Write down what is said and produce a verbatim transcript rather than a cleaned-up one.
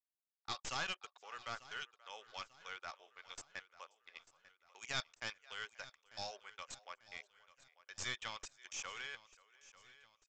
Outside of the quarterback, there's no one player that will win us ten plus games. But we have ten players that can all win us one game. And Zay Johnson showed it.